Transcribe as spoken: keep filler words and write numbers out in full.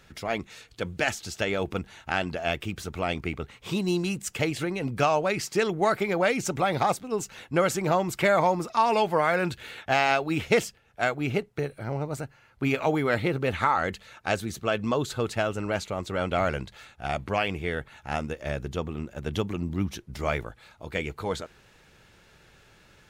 trying the best to stay open and uh, keep supplying people. Heaney Meats Catering in Galway, still working away, supplying hospitals, nursing homes, care homes all over Ireland. Uh, we hit, uh, we hit bit. Uh, what was that? We, oh, we were hit a bit hard as we supplied most hotels and restaurants around Ireland. Uh, Brian here and the, uh, the Dublin, uh, the Dublin route driver. Okay, of course.